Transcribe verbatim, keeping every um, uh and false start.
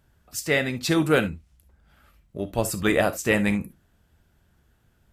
outstanding children, or possibly outstanding